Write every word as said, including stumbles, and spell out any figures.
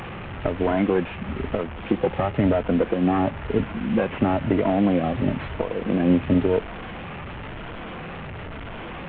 of language of people talking about them, but they're not. It, that's not the only audience for it. You know, you can do it